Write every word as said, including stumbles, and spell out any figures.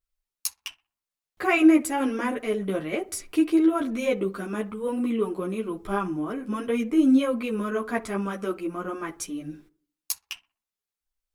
Ka in e taon mar Eldoret, kik iluor dhi e duka maduong' miluongo ni Rupaa Mall mondo idhi nyiew gimoro kata madho gimoro matin.